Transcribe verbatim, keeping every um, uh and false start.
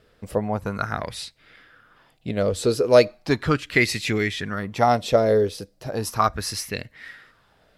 from within the house. You know, so it's like the Coach K situation, right? Jon Scheyer is his top assistant.